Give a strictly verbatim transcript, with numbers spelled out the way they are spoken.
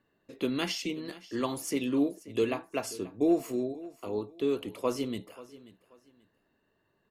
Cette machine lançait l'eau de la place Beauvau à hauteur du troisième étage.